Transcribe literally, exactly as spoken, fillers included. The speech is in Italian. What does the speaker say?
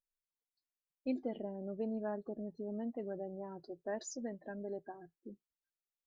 Il terreno veniva alternativamente guadagnato e perso da entrambe le parti.